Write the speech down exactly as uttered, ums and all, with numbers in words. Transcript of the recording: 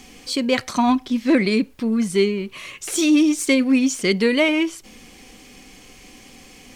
Monsieur Bertrand qui veut l'épouser. Si c'est oui, c'est de l'espoir.